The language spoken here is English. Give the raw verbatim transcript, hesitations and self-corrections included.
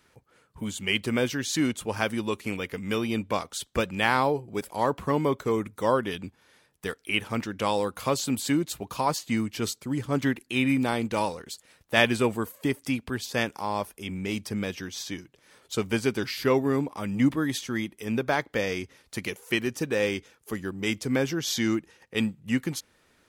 whose made-to-measure suits will have you looking like a million bucks. But now, with our promo code GARDEN, their eight hundred dollars custom suits will cost you just three hundred eighty-nine dollars. That is over fifty percent off a made-to-measure suit. So visit their showroom on Newbury Street in the Back Bay to get fitted today for your made-to-measure suit, and you can...